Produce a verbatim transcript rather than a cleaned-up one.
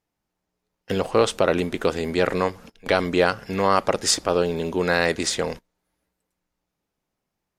En los Juegos Paralímpicos de Invierno Gambia no ha participado en ninguna edición.